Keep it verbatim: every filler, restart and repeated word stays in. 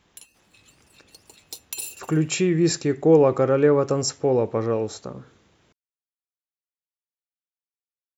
включи виски кола королева танцпола пожалуйста